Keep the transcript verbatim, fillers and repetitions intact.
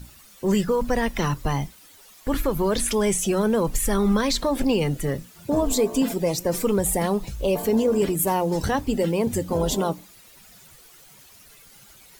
Ligou para a capa. Por favor, selecione a opção mais conveniente. O objetivo desta formação é familiarizá-lo rapidamente com as novas